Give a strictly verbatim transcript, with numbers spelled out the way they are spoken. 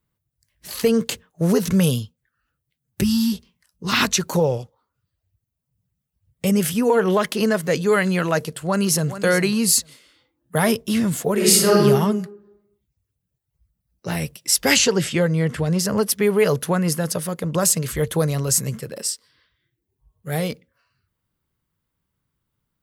Think with me. Be logical. And if you are lucky enough that you're in your like twenties and thirties, right? Even forty is still young. Like, especially if you're in your twenties, and let's be real, twenties, that's a fucking blessing if you're twenty and listening to this, right?